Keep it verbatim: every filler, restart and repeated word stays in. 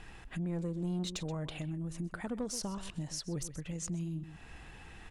I merely leaned toward him and with incredible softness whispered his name.